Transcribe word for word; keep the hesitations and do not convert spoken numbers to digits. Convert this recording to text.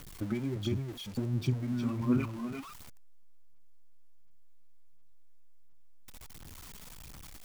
Benim cinim için, onun için biliyorum öyle öyle.